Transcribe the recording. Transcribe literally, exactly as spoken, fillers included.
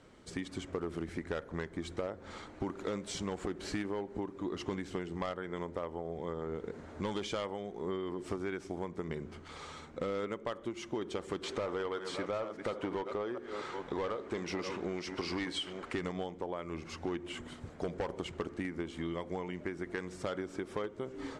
para verificar como é que isto está, porque antes não foi possível, porque as condições de mar ainda não estavam, não deixavam fazer esse levantamento. Na parte dos biscoitos já foi testada a eletricidade, está tudo ok. Agora temos uns, uns prejuízos de pequena monta lá nos biscoitos, com portas partidas e alguma limpeza que é necessária ser feita,